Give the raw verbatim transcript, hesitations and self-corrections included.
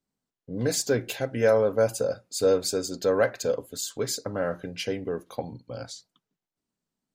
Mister Cabiallavetta serves as a director of the Swiss-American Chamber of Commerce.